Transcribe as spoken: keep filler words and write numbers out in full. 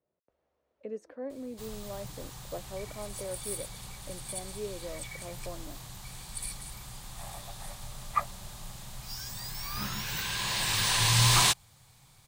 It is currently being licensed by Helicon Therapeutics in San Diego, California.